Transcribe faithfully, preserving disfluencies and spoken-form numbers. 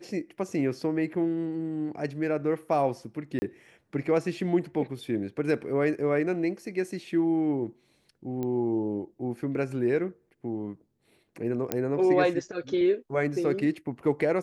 assim, tipo assim, eu sou meio que um admirador falso. Por quê? Porque eu assisti muito poucos filmes. Por exemplo, eu, ai- eu ainda nem consegui assistir o, o, o filme brasileiro. Tipo, ainda não, ainda não consegui Ou ainda assistir. estou aqui, Eu ainda estou sim. aqui, tipo, porque eu quero